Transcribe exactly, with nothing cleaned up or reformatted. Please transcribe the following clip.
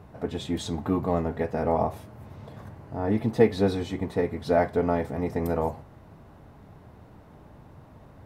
but just use some Goo Gone to get that off. Uh, you can take scissors, you can take X-Acto knife, anything that'll